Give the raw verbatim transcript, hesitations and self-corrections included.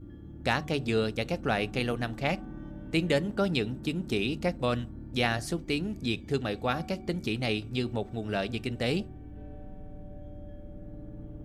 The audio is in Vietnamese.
Cả cây dừa và các loại cây lâu năm khác tiến đến có những chứng chỉ carbon và xúc tiến việc thương mại hóa các tín chỉ này như một nguồn lợi về kinh tế.